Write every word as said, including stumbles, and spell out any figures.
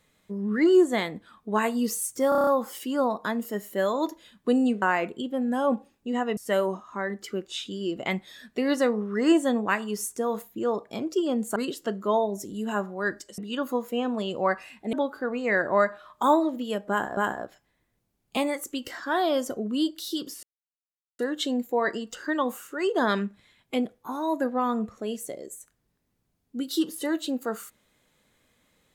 reason why you still feel unfulfilled when you ride, even though you have it so hard to achieve. And there's a reason why you still feel empty inside. Reach the goals you have worked, a beautiful family or an able career or all of the above. And it's because we keep searching for eternal freedom in all the wrong places. We keep searching for